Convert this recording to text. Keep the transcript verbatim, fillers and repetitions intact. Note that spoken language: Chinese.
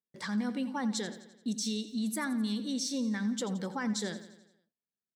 糖尿病患者以及胰脏黏液性囊肿的患者，